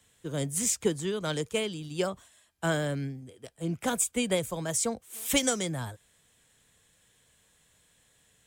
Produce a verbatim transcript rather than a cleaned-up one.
sur un disque dur dans lequel il y a un, une quantité d'informations phénoménale.